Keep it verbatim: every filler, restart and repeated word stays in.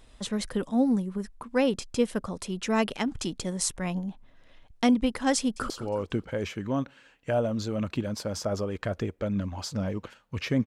Lazarus could only with great difficulty drag empty to the spring, and because he could... Szóval több helység van, jellemzően a kilencven százalékát éppen nem használjuk, hogy senki